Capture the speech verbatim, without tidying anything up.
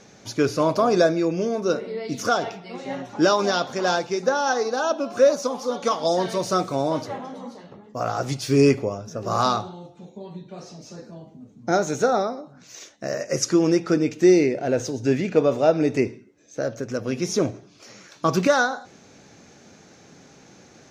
Parce que cent ans, il a mis au monde Yitzhak. Là, on est après la Hakeda, il a à peu près cent quarante, cent cinquante. Voilà, vite fait, quoi, ça va. Pourquoi on ne vit pas cent cinquante maintenant ? Hein, c'est ça, hein. Est-ce qu'on est connecté à la source de vie comme Abraham l'était ? Ça, peut-être la vraie question. En tout cas,